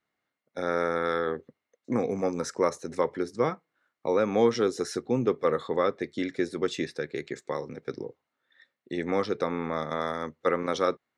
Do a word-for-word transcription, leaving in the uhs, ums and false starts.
е, ну, умовно скласти два плюс два, але може за секунду порахувати кількість зубочисток, які впали на підлогу. І може там е, перемножати